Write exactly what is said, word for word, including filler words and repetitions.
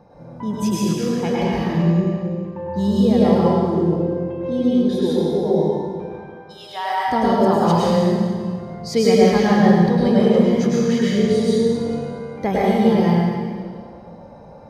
一起出海谈，一夜劳苦，一无所获。到了早晨，虽然他们都没有人出声之书，但依然